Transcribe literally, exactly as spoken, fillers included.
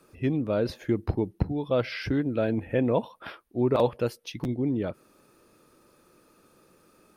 Hinweis für Purpura Schönlein Henoch oder auch das Chikungunya.